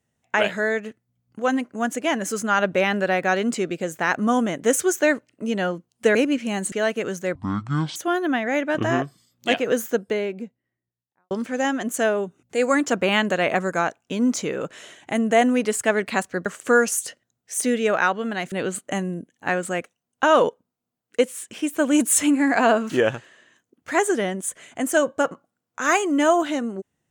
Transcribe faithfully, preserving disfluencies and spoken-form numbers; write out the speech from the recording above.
Right. I heard one once again, this was not a band that I got into because that moment, this was their, you know, their Baby Pants. I feel like it was their biggest one. Am I right about mm-hmm. that? Like yeah. it was the big album for them. And so they weren't a band that I ever got into. And then we discovered Casper, their first studio album. And I it was, and I was like, oh, it's, he's the lead singer of yeah. Presidents. And so, but I know him